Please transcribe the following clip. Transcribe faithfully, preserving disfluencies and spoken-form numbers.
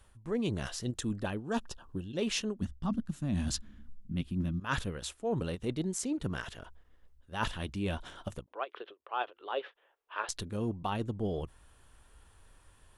bringing us into direct relation with public affairs, making them matter as formerly they didn't seem to matter. That idea of the bright little private life has to go by the board.